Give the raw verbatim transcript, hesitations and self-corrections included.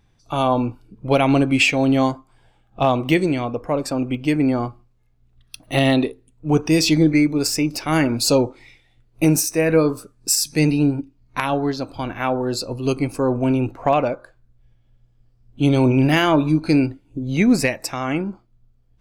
um, what I'm going to be showing y'all, um, giving y'all, the products I'm going to be giving y'all. And with this, you're going to be able to save time. So instead of spending hours upon hours of looking for a winning product, you know, now you can use that time